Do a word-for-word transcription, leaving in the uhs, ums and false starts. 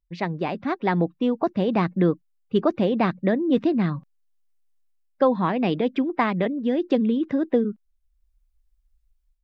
rằng giải thoát là mục tiêu có thể đạt được, thì có thể đạt đến như thế nào? Câu hỏi này đưa chúng ta đến với chân lý thứ tư.